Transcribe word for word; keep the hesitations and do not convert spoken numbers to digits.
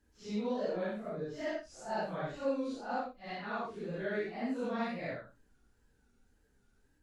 Tingle that went from the tips of my toes up and out to the very ends of my hair.